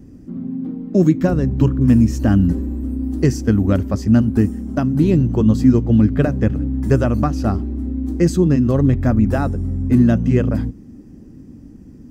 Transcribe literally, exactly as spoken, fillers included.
Ubicada en Turkmenistán, este lugar fascinante, también conocido como el cráter de Darvaza, es una enorme cavidad en la Tierra